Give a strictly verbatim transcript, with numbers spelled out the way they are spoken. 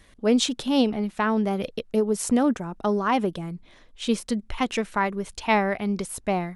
When she came and found that it, it was Snowdrop alive again, she stood petrified with terror and despair.